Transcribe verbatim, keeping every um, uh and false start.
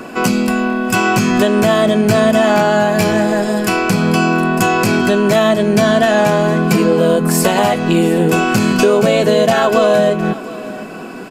Na na na na na, na na na na na. He looks at you the way that I would.